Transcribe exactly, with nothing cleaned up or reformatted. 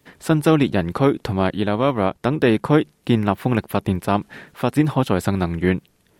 新州獵人區同埋 Illawarra 等地區建立風力發電站，發展可再生能源。